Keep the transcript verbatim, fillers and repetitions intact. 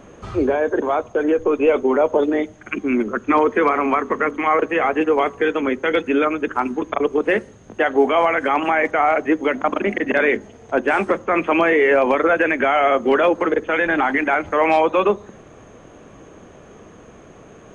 ગાયત્રી, વાત કરીએ તો જે આ ઘોડાપરની ઘટનાઓ છે વારંવાર પ્રકાશમાં આવે છે. આજે જો વાત કરીએ તો મહીસાગર જિલ્લાનો જે ખાનપુર તાલુકો છે ત્યાં ઘોઘાવાડા ગામમાં એક અજીબ ઘટના બની કે જયારે જાન પ્રસ્થાન સમયે વરરાજાને ઘોડા ઉપર બેસાડીને નાગિન ડાન્સ કરવામાં આવતો હતો.